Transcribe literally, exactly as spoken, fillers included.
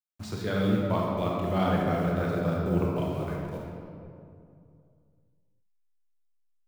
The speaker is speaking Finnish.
Siellä lippaakki väärinpäin tai jotain turpaa varikkoa.